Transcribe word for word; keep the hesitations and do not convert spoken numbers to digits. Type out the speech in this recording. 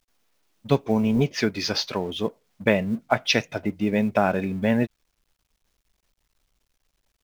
Dopo un inizio disastroso, Ben accetta di diventare il manager